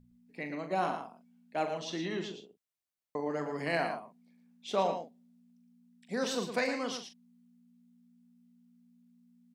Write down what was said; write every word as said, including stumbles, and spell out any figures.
the kingdom of God. God wants to use it for whatever we have. So, here's some famous